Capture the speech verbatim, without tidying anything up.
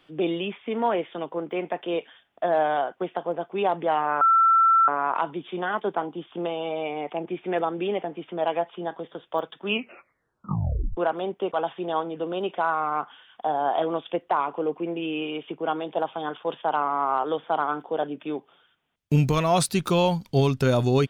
bellissimo e sono contenta che uh, questa cosa qui abbia avvicinato tantissime, tantissime bambine, tantissime ragazzine a questo sport qui. Sicuramente alla fine ogni domenica uh, è uno spettacolo, quindi sicuramente la Final Four sarà, lo sarà ancora di più. Un pronostico oltre a voi?